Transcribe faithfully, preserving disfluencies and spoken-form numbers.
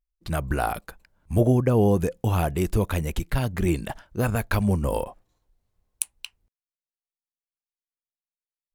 na black. Mugunda wothe uhanditwo kanyeki ka green gathaka muno.